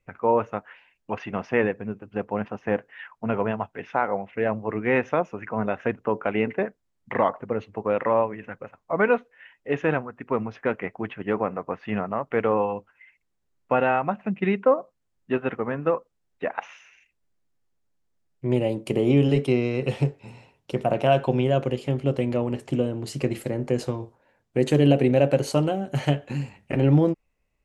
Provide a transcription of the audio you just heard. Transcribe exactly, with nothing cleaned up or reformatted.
esas cosas. O si no sé, depende, te, te pones a hacer una comida más pesada, como freír hamburguesas, así con el aceite todo caliente, rock, te pones un poco de rock y esas cosas. Al menos ese es el mu- tipo de música que escucho yo cuando cocino, ¿no? Pero para más tranquilito, yo te recomiendo jazz. Mira, increíble que, que para cada comida, por ejemplo, tenga un estilo de música diferente. Eso, de hecho, eres la primera persona en el mundo